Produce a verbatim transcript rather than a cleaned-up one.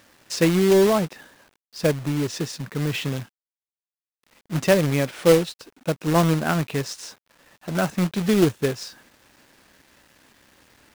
"So you were right," said the Assistant Commissioner, "in telling me at first that the London anarchists had nothing to do with this."